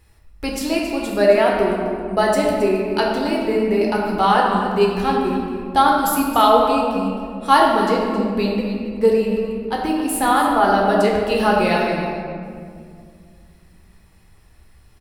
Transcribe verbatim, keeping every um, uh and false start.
ਪਿਛਲੇ ਕੁਝ ਵਰ੍ਹਿਆਂ ਤੋਂ ਬਜਟ ਦੇ ਅਗਲੇ ਦਿਨ ਦੇ ਅਖ਼ਬਾਰ ਨੂੰ ਦੇਖਾਂਗੇ ਤਾਂ ਤੁਸੀਂ ਪਾਓਗੇ ਕਿ ਹਰ ਬਜਟ ਨੂੰ ਪਿੰਡ, ਗਰੀਬ ਅਤੇ ਕਿਸਾਨ ਵਾਲਾ ਬਜਟ ਕਿਹਾ ਗਿਆ ਹੈ।